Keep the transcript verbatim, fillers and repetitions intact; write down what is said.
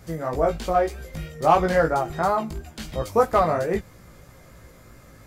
our website, robinair dot com, or click on our